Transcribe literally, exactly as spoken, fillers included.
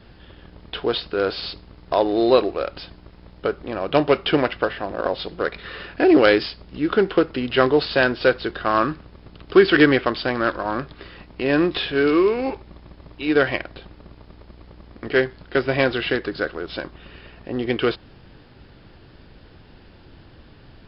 twist this a little bit. But, you know, don't put too much pressure on there or else it'll break. Anyways, you can put the Jungle Sansetsukan, please forgive me if I'm saying that wrong, into either hand. Okay? Because the hands are shaped exactly the same. And you can twist